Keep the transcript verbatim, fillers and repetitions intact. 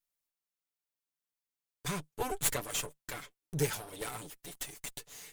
Pappor ska vara tjocka, det har jag alltid tyckt.